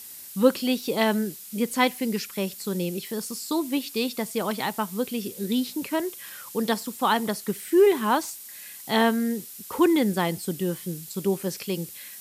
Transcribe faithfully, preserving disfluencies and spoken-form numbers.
wirklich, ähm, dir Zeit für 'n Gespräch zu nehmen. Ich finde, es ist so wichtig, dass ihr euch einfach wirklich riechen könnt und dass du vor allem das Gefühl hast, ähm, Kundin sein zu dürfen, so doof es klingt.